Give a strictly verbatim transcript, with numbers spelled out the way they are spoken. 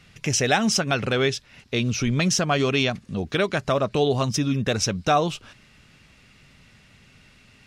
que se lanzan al revés en su inmensa mayoría, o creo que hasta ahora todos han sido interceptados.